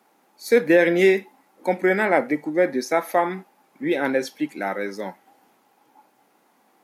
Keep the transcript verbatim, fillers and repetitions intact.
Ce dernier, comprenant la découverte de sa femme, lui en explique la raison.